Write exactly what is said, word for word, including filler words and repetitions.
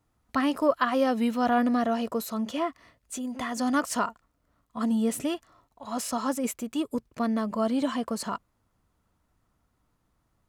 तपाईँको आय विवरणमा रहेको सङ्ख्या चिन्ताजनक छ, अनि यसले असहज स्थिति उत्पन्न गरिरहेको छ।